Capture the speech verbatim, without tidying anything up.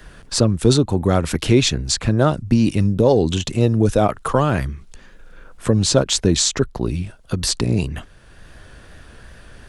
Some physical gratifications cannot be indulged in without crime. From such they strictly abstain.